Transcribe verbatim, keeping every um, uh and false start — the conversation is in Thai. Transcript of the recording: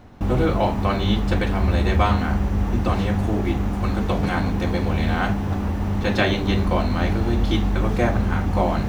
แล้วถ้าออกตอนนี้จะไปทำอะไรได้บ้างอ่ะที่ตอนนี้โควิดคนก็ตกงานเต็มไปหมดเลยนะจะใจเย็นๆก่อนไหมก็ค่อยคิดแล้วก็แก้ปัญหาก่อน